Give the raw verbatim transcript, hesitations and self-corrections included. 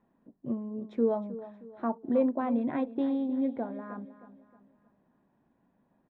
ừm, trường học liên quan đến i tê như kiểu là